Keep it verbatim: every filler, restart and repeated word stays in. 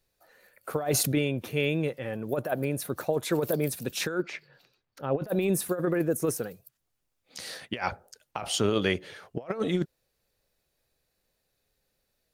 Christ being king and what that means for culture, what that means for the church, uh, what that means for everybody that's listening. Yeah, absolutely. Why don't you